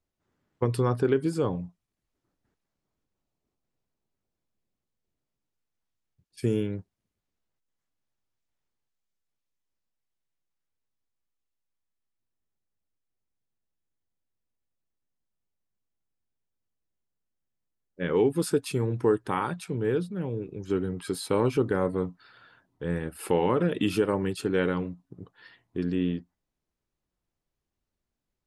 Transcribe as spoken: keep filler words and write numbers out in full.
quanto na televisão. Sim, é, ou você tinha um portátil mesmo, né, um, um videogame que você só jogava é, fora, e geralmente ele era um, ele